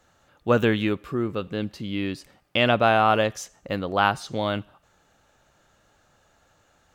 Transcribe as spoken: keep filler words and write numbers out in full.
whether you approve of them to use antibiotics, and the last one,